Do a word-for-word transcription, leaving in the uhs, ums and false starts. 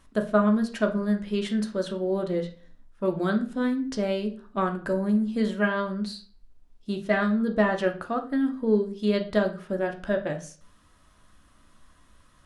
The farmer's trouble and patience was rewarded, for one fine day, on going his rounds, he found the badger caught in a hole he had dug for that purpose.